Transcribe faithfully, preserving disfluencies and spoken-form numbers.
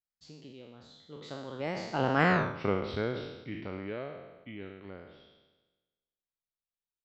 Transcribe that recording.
Cinc idiomes: luxemburguès, alemany, francès, italià i anglès.